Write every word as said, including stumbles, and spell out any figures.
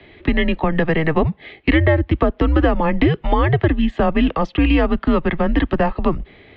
பின்னணி கொண்டவர் எனவும் இரண்டாயிரத்தி பத்தொன்பதாம் ஆண்டு மாணவர் விசாவில் ஆஸ்திரேலியாவுக்கு அவர் வந்திருப்பதாகவும்